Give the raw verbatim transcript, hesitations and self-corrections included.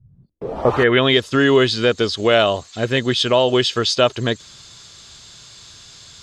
Okay, we only get three wishes at this well. I think we should all wish for stuff to make